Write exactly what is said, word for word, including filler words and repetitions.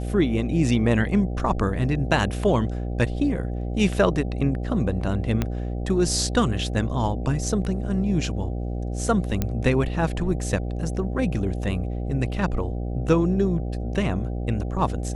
free and easy manner improper and in bad form, but here he felt it incumbent on him to astonish them all by something unusual, something they would have to accept as the regular thing in the capital, though new to them in the province.